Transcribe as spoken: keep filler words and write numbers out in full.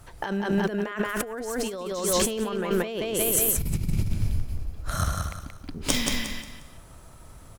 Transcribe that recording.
Um, um, the Mac, Mac Force Steel just came on my face. face.